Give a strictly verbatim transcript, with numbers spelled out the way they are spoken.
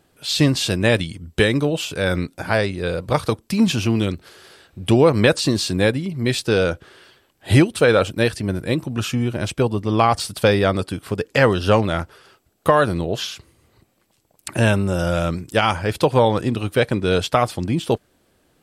Cincinnati Bengals. En hij uh, bracht ook tien seizoenen door met Cincinnati. Miste heel twintig negentien met een enkel blessure. En speelde de laatste twee jaar natuurlijk voor de Arizona Cardinals. En uh, ja, heeft toch wel een indrukwekkende staat van dienst op.